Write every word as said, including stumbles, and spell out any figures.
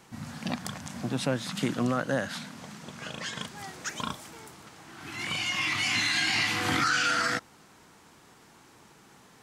I decided to keep them like this.